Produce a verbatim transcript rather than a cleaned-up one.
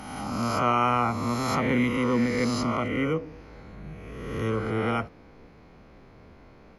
ha permitido meternos en partido, pero que